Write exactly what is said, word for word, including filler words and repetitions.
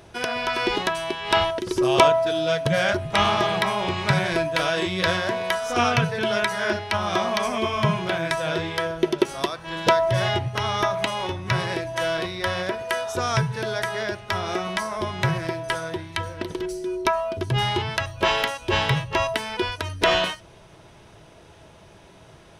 साच लगे ताहों में जाइए, साच लगे ताहों में जाइए, साच लगे ताहों में जाइए, साच लगे ताहों में जाइए।